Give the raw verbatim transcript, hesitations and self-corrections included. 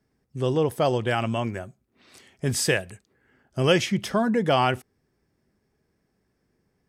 the little fellow down among them, and said, "Unless you turn to God